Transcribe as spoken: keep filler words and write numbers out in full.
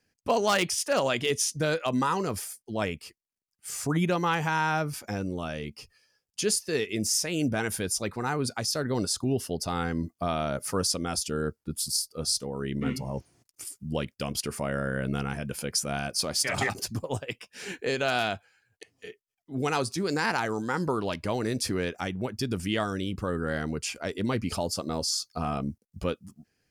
but like still like it's the amount of like freedom I have and like just the insane benefits. Like when I was, I started going to school full time uh, for a semester. It's just a story, mm-hmm. mental health, like dumpster fire. And then I had to fix that. So I stopped, yeah, yeah. but like it, uh, it, when I was doing that, I remember like going into it, I went, did the V R N E program, which I, it might be called something else. Um, but